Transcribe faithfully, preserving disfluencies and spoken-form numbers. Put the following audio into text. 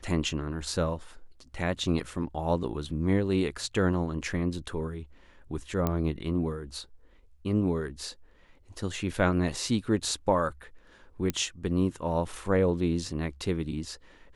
attention on herself, detaching it from all that was merely external and transitory, withdrawing it inwards, inwards, until she found that secret spark which, beneath all frailties and activities,